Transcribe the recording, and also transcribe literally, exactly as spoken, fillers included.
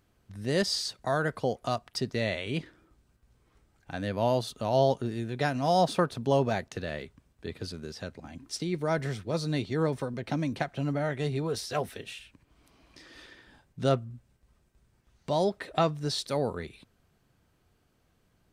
this article up today, and they've all, all they've gotten all sorts of blowback today because of this headline. Steve Rogers wasn't a hero for becoming Captain America. He was selfish. The bulk of the story